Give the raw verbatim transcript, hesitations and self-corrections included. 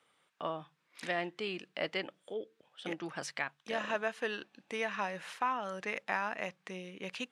at være en del af den ro, som ja. du har skabt? Jeg har i hvert fald, det jeg har erfaret, det er, at øh, jeg kan ikke